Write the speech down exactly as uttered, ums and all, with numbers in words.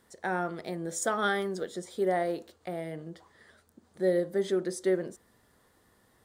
um, and the signs, which is headache and the visual disturbance.